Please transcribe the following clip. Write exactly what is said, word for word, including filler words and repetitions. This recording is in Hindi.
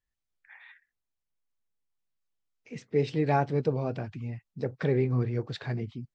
स्पेशली रात में तो बहुत आती हैं जब क्रेविंग हो रही हो कुछ खाने की.